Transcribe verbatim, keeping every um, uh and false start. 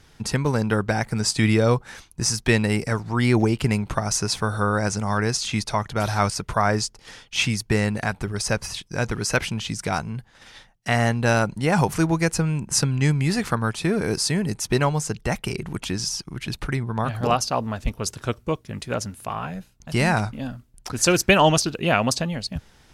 Timbaland are back in the studio. This has been a, a reawakening process for her as an artist. She's talked about how surprised she's been at the reception at the reception she's gotten, and uh, yeah, hopefully we'll get some some new music from her too soon. It's been almost a decade, which is which is pretty remarkable. Yeah, her last album, I think, was The Cookbook in two thousand five. I yeah, think. yeah. So it's been almost a, yeah, almost ten years. Yeah.